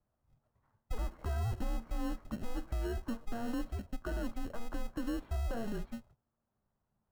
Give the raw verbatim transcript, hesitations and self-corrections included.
Biology, ecology and conservation biology.